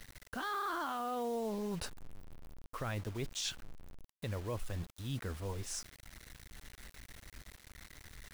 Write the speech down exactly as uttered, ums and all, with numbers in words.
"Cold!" cried the witch, in a rough and eager voice.